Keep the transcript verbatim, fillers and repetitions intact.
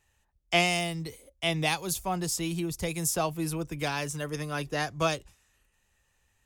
And and that was fun to see. He was taking selfies with the guys and everything like that. But